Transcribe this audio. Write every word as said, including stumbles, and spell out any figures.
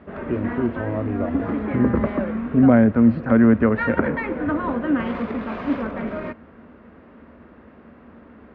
点是从哪里来的？嗯，你买的东西它就会掉下来。袋子的话，我再买一个去找，去找袋子。